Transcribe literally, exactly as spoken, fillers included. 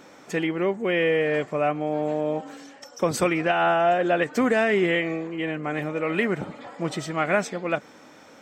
este libro pues podamos consolidar la lectura y en, y en el manejo de los libros. Muchísimas gracias por la